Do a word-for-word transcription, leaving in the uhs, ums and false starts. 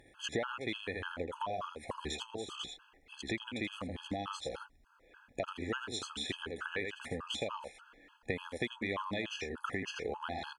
gravity to him the path of his horses, his dignity from his master, but his reticence he would have created for himself, being a thing beyond nature and creature or man.